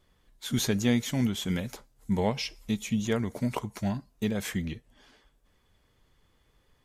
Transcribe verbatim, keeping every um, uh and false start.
Sous sa direction de ce maître, Broch étudia le contrepoint et la fugue.